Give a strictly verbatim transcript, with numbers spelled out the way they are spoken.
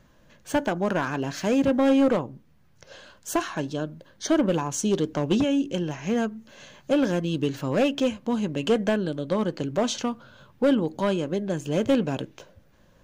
ستمر على خير ما يرام. صحيا شرب العصير الطبيعي العنب الغني بالفواكه مهم جدا لنضارة البشرة والوقاية من نزلات البرد.